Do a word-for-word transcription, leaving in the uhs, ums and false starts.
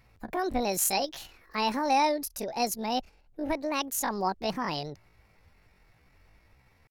For company's sake, I hallooed to Esme, who had lagged somewhat behind.